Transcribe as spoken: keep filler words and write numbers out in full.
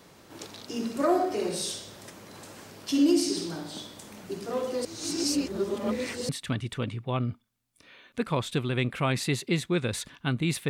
Οι πρώτες κινήσεις μας, οι πρώτες... Since twenty twenty-one. The cost of living crisis is with us, and these